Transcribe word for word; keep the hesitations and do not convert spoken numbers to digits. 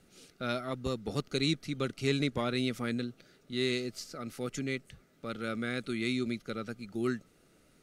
अब बहुत करीब थी बट खेल नहीं पा रही हैं फाइनल। ये इट्स अनफॉर्चुनेट, पर मैं तो यही उम्मीद कर रहा था कि गोल्ड